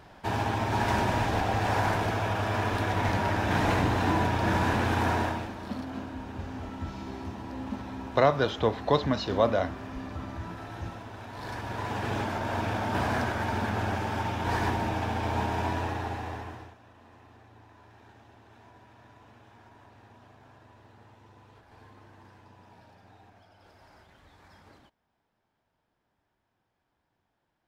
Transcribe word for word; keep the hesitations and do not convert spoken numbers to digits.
Правда, что в космосе вода?